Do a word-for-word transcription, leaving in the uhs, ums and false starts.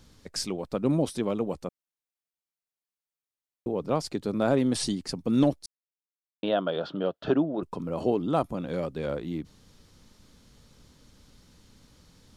låtar, då måste det vara låtar lådraskigt, utan det här är musik som på något sätt med mig som jag tror kommer att hålla på en öde i